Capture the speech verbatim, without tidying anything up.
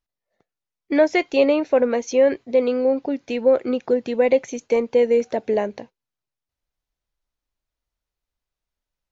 No se tiene información de ningún cultivo ni cultivar existente de esta planta.